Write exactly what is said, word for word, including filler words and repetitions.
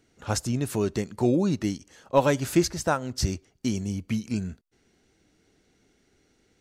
har Stine fået den gode idé at række fiskestangen til inde i bilen.